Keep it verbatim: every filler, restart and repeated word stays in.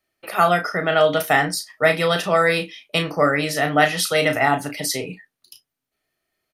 collar criminal defense, regulatory inquiries, and legislative advocacy.